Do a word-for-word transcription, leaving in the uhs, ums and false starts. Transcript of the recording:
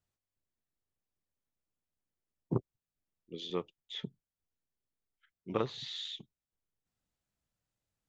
بالظبط. بس